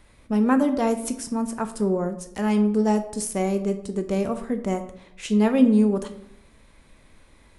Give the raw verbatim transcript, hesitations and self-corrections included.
My mother died six months afterwards, and I am glad to say that to the day of her death she never knew what